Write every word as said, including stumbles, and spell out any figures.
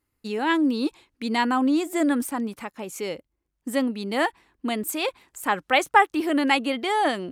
बेयो आंनि बिनानावनि जोनोम साननि थाखायसो। जों बिनो मोनसे सारप्राइज पार्टि होनो नागिरदों।